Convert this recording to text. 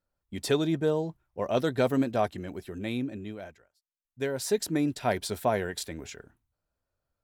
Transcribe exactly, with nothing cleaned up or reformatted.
utility bill, or other government document with your name and new address. There are six main types of fire extinguisher.